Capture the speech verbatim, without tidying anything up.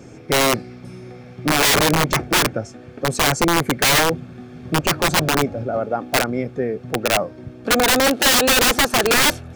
que me abre muchas puertas. Entonces ha significado muchas cosas bonitas, la verdad, para mí este posgrado. Primeramente, darle gracias a Dios